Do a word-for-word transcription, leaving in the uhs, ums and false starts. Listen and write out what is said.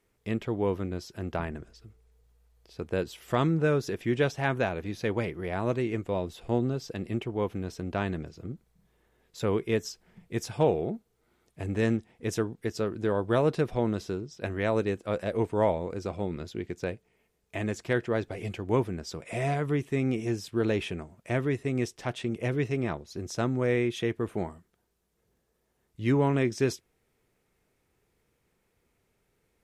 interwovenness, and dynamism. So that's from those, if you just have that, if you say, wait, reality involves wholeness and interwovenness and dynamism, so it's it's whole, and then it's a it's a there are relative wholenesses, and reality uh, overall is a wholeness, we could say, and it's characterized by interwovenness. So everything is relational, everything is touching everything else in some way, shape, or form. You only exist